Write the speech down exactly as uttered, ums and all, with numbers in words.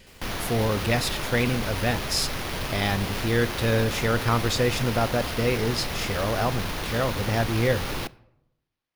for guest training events. And here to share a conversation about that today is Cheryl Elman. Cheryl, good to have you here.